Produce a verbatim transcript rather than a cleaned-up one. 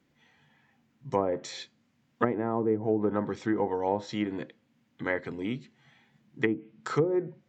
But right now they hold the number three overall seed in the American League. They could